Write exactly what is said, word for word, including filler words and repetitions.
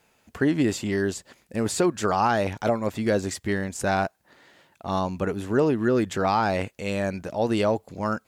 previous years, and it was so dry. I don't know if you guys experienced that, um, but it was really, really dry, and all the elk weren't